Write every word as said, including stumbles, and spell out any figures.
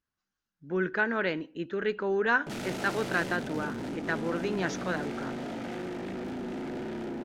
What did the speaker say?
Vulcanoren iturriko ura ez dago tratatua eta burdin asko dauka.